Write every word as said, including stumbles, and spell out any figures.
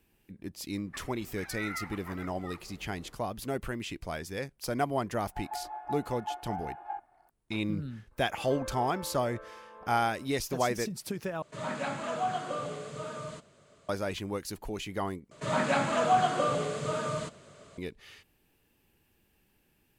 it's in twenty thirteen. It's a bit of an anomaly because he changed clubs. No premiership players there. So number one draft picks, Luke Hodge, Tom Boyd, in mm. that whole time. So, uh, yes, the That's way that... Since two thousand works, of course, you're going... it.